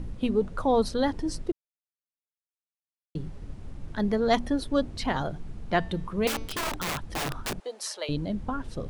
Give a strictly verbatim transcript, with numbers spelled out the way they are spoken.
He would cause letters to be, and the letters would tell that the great King Arthur had been slain in battle.